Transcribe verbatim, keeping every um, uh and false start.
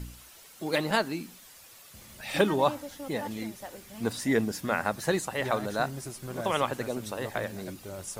ويعني هذه حلوة يعني نفسيا نسمعها، بس هل هي صحيحة ولا لا؟ طبعا واحد قال مش صحيحة يعني